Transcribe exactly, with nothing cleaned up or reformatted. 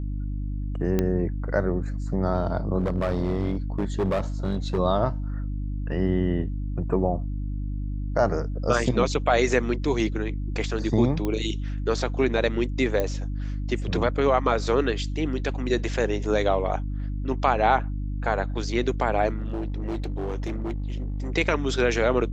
Que, cara, eu já fui na, no da Bahia e curti bastante lá. E muito bom. Cara, Mas assim, nosso país é muito rico, né, em questão de sim, cultura e nossa culinária é muito diversa. Tipo, tu vai sim, pro Amazonas, tem muita comida diferente legal lá. No Pará, cara, a cozinha do Pará é muito, muito boa. Tem muito. Não tem aquela música da Joelma